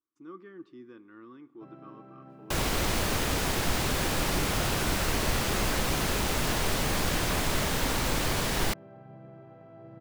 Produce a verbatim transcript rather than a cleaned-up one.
There's no guarantee that Neuralink will develop a